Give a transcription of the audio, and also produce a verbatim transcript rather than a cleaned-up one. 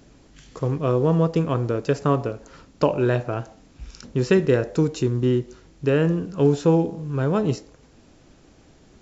com uh one more thing on the just now the top left ah, you say there are two chimney, then also my one is